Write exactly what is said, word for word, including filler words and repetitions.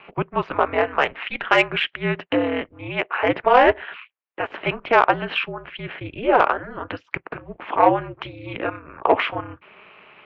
Rhythmus immer mehr in meinen Feed reingespielt. Äh, nee, halt mal. Das fängt ja alles schon viel, viel eher an und es gibt genug Frauen, die ähm, auch schon